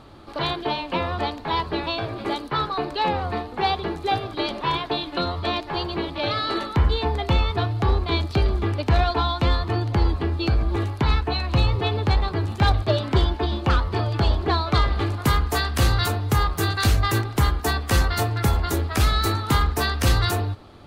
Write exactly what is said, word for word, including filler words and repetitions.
Clap your hands and clap your hands and come on, girl, ready to play. Let's have it move that swinging today. In the man of Fu Manchu, the girls all down to Susan Q. Clap your hands in the center of the floor, saying Kinky hop to his wings all on.